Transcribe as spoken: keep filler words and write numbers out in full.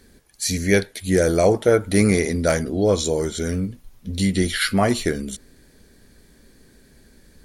Sie wird dir lauter Dinge in dein Ohr säuseln, die dich schmeicheln.